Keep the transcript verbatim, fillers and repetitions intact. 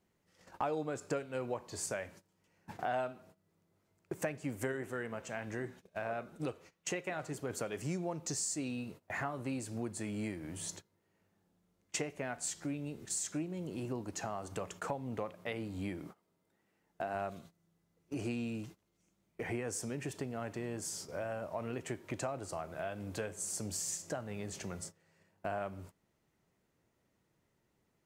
I almost don't know what to say. Um, thank you very, very much, Andrew. Um, look, check out his website. If you want to see how these woods are used, check out screaming, screaming eagle guitars dot com dot A U. Um, he, he has some interesting ideas uh, on electric guitar design and uh, some stunning instruments. Um,